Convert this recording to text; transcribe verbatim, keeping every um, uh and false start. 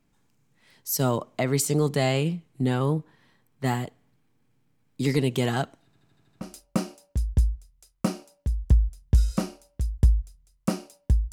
So every single day, know that you're going to get up.